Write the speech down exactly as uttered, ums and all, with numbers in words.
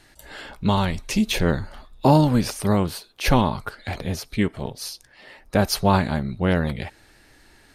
My teacher always throws chalk at his pupils. That's why I'm wearing it.